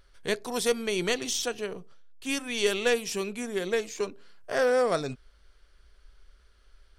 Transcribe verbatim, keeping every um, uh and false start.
Έκρουσε με η Μέλισσα και κύριε Λέισον, κύριε Λέισον, έβαλε